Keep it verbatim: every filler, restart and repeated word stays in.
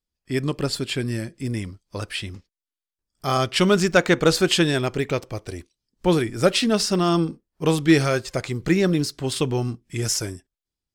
Jedno presvedčenie iným lepším. A čo medzi také presvedčenia napríklad patrí? Pozri, začína sa nám rozbiehať takým príjemným spôsobom jeseň.